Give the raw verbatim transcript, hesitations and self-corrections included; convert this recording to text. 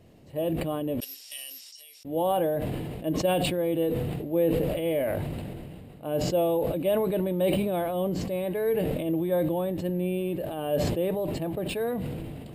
head kind of, and take water and saturate it with air. Uh, so again, we're going to be making our own standard, and we are going to need a stable temperature.